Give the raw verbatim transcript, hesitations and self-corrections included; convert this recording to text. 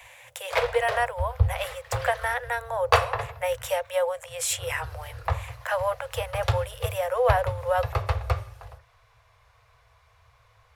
Kĩhumbĩra naruo na ĩgĩtukana na ng'ondu na ĩkĩambia gũthiĩ ciĩ hamwe. Kagondu kene mbũri ĩrĩa rũũa rũu rwa